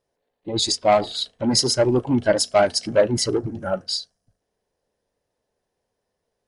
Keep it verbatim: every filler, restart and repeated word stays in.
Nestes casos, é necessário documentar as partes que devem ser documentadas.